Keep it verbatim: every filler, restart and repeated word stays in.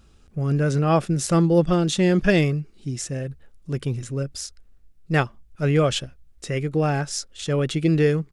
"One doesn't often stumble upon champagne," he said, licking his lips. "Now, Alyosha, take a glass, show what you can do."